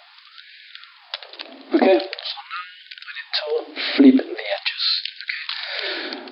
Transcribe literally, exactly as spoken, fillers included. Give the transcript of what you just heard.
Okay, so now I need to flip the edges. Okay.